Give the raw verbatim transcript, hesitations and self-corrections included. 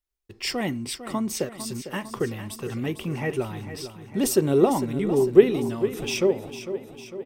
The trends, concepts and acronyms that are making headlines. Listen along and you will really know for sure.